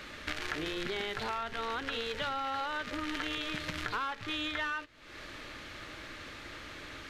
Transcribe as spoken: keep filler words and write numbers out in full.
নিয়ে ধরণীর ধুলি আছিয়া